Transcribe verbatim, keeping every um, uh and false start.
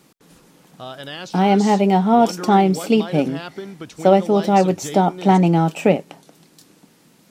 Uh, I am having a hard time sleeping, so I thought I would start planning our trip.